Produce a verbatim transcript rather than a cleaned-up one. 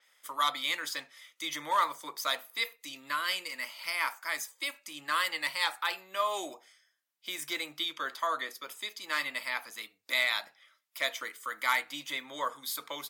For Robbie Anderson, D J Moore on the flip side, fifty-nine and a half. Guys, fifty-nine and a half. I know he's getting deeper targets, but fifty-nine and a half is a bad catch rate for a guy, D J Moore, who's supposed